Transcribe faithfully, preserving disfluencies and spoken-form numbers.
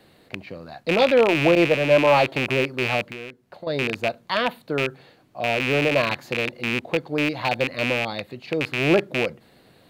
can show that. Another way that an M R I can greatly help your claim is that after uh, you're in an accident and you quickly have an M R I, if it shows liquid